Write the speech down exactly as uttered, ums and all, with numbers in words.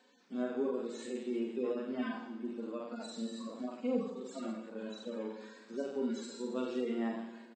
города среди бела дня убито два красных местных маркеров, тот самый, который я сказал, закон освобождения